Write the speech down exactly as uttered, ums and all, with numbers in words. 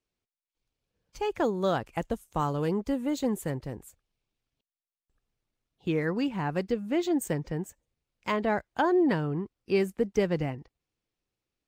Take a look at the following division sentence. Here we have a division sentence, and our unknown is the dividend.